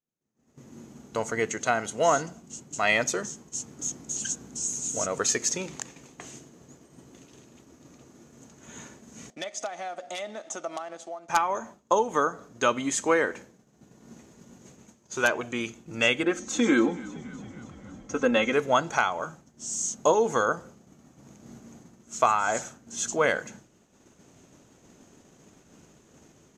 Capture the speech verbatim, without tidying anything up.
Don't forget your times one. My answer, one over sixteen. Next I have n to the minus one power over w squared. So that would be negative two to the negative one power over five squared.